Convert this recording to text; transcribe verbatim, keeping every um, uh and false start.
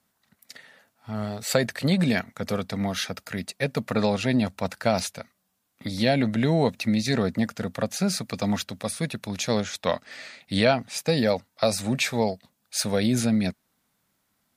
Сайт Книгли, который ты можешь открыть, это продолжение подкаста. Я люблю оптимизировать некоторые процессы, потому что, по сути, получалось что? Я стоял, озвучивал свои заметки.